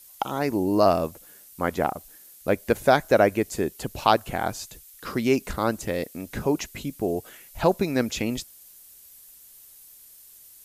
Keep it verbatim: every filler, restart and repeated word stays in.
I love my job. Like the fact that I get to to podcast, create content, and coach people, helping them change